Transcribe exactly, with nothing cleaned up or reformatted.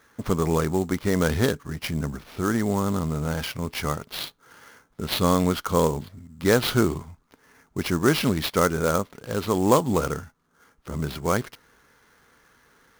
for the label became a hit, reaching number thirty-one on the national charts. The song was called Guess Who, which originally started out as a love letter from his wife.